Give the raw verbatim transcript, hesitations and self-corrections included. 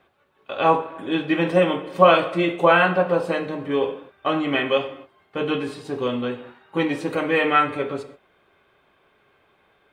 diventeremo forti quaranta per cento in più ogni membro per dodici secondi. Quindi se cambieremo anche per